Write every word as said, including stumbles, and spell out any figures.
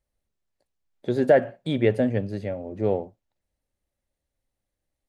就是在役别甄选之前，我就